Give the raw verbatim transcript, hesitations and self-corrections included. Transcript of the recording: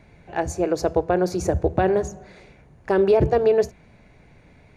hacia los zapopanos y zapopanas, cambiar también nuestra